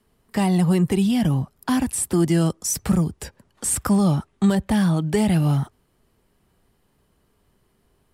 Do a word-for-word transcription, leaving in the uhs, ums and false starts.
Кального інтер'єру арт-студіо «Спрут». Скло, метал, дерево.